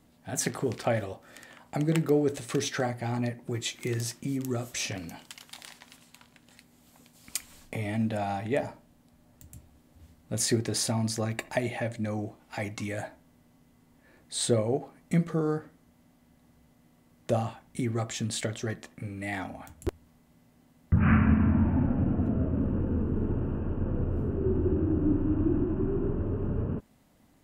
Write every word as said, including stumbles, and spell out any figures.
That's a cool title. I'm going to go with the first track on it, which is Eruption. And uh, yeah, let's see what this sounds like. I have no idea. So, Emperor, the Eruption starts right now.